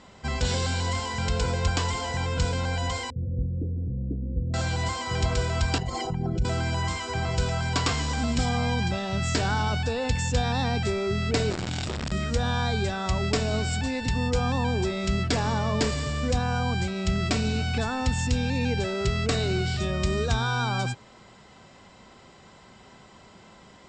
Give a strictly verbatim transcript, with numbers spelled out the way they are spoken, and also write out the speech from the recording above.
Moments of exaggeration, trial wheels with growing doubt, drowning reconsideration, lost.